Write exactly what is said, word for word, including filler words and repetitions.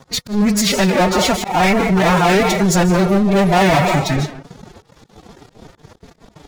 Es bemüht sich ein örtlicher Verein um Erhalt und Sanierung der Weiherkette.